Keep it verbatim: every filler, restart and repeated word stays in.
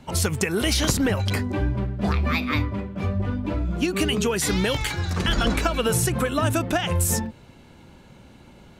Lots of delicious milk. You can enjoy some milk and uncover the secret life of pets.